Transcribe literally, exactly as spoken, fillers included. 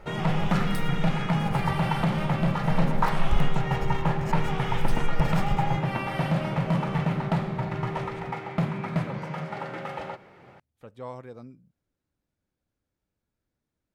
För att jag har redan